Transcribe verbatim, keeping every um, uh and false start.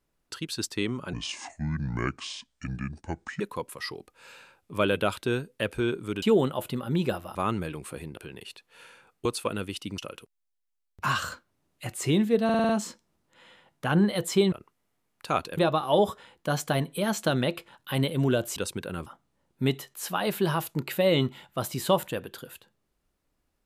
Betriebssystem eines frühen Macs in den Papierkorb verschob, weil er dachte, Apple würde die auf dem Amiga war. Warnmeldung verhindern. Apple nicht. Kurz vor einer wichtigen Gestaltung. Ach, erzählen wir das? Dann erzählen Tat wir aber auch, dass dein erster Mac eine Emulation das mit einer mit zweifelhaften Quellen, was die Software betrifft.